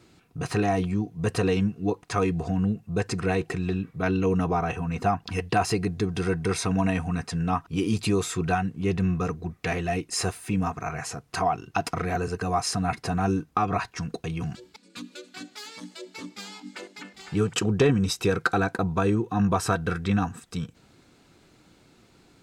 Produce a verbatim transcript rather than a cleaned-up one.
በተለያዩ በተለይም ወቅታዊ በሆኑ በትግራይ ክልል ባለው ነባራዊ ሁኔታ የህዳሴ ግድብ ድርድር ሰሞናዊ ሁነትና የኢትዮ ሱዳን የድንበር ጉዳይ ላይ ሰፊ ማብራሪያ ሰጥተዋል። አጥር ያለ ዘገባ አሰናድተናል። አብራችሁን ቆዩም። የውጭ ጉዳይ ሚኒስቴር ቃል አቀባዩ አምባሳደር ዲና ሙፍቲ